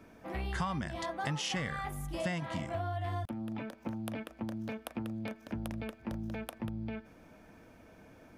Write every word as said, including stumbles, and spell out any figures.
comment, and share. Thank you.